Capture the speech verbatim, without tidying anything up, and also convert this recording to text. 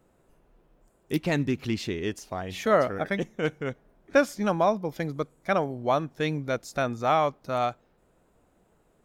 It can be cliche. It's fine. Sure. sure. I think there's, you know, multiple things, but kind of one thing that stands out, uh,